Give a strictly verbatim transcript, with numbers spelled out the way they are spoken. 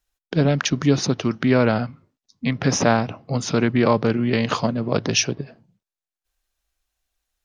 برم چوب یا ساطور بیارم؟ این پسر عنصر بی آبروی این خانواده شده.